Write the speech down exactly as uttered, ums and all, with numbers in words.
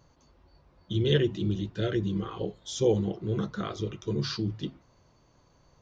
I meriti militari di Mao sono non a caso riconosciuti.